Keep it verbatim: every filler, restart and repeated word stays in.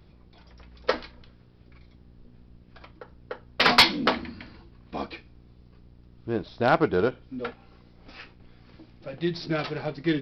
Fuck. You didn't snap it, did it? No. If I did snap it, I'd have to get it